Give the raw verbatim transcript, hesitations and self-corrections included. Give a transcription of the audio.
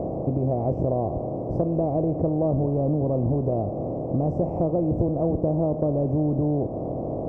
بها عشرا صلى عليك الله يا نور الهدى ما سح غيث أو تهاطل جود